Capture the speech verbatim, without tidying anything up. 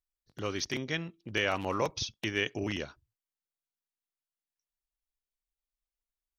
Lo distinguen de Amolops y de Huia.